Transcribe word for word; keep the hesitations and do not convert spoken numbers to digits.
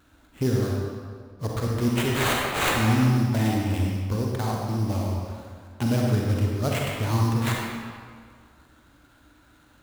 Here, a prodigious slamming banging broke out below, and everybody rushed down to